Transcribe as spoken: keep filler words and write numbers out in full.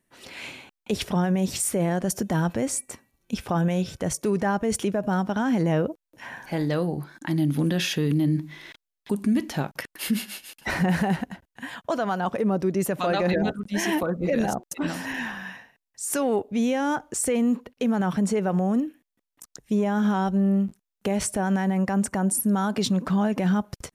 Ich freue mich sehr, dass du da bist. Ich freue mich, dass du da bist, liebe Barbara. Hello. Hello, einen wunderschönen guten Mittag. Oder wann auch immer du diese Folge hörst. Wann auch immer du diese Folge genau. hörst. Genau. So, wir sind immer noch in Silvermoon. Wir haben gestern einen ganz, ganz magischen Call gehabt